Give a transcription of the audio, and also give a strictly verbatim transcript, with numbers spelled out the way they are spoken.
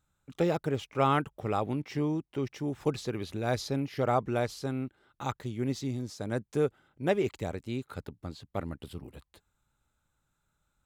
تۄہہِ اکھ ریسٹورنٹ کھُلاوُن چھُ تُہۍ چھِو فوڈ سٔروِس لایسن شراب لایسن اکھ یوٗ سی ہٕنٛز صند تہٕ نَوِ اختیارٲتی خطہٕ منٛز پرمٹ ضروٗرت